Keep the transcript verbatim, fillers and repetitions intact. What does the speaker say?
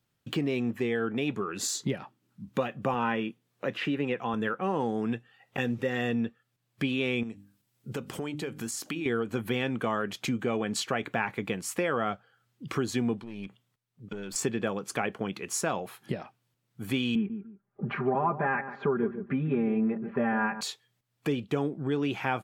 weakening their neighbors. Yeah. But by achieving it on their own and then being the point of the spear, the vanguard to go and strike back against Thera, presumably the Citadel at Skypoint itself. Yeah. The drawback sort of being that they don't really have